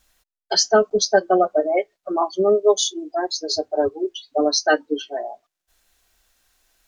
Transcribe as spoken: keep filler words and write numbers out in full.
Està al costat de la paret amb els noms dels soldats desapareguts de l'Estat d'Israel.